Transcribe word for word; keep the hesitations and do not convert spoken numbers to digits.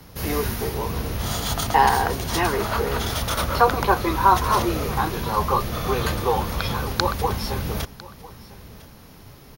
Beautiful woman. And very pretty. Tell me, Catherine, how, how he and Adele got really launched. What, what's so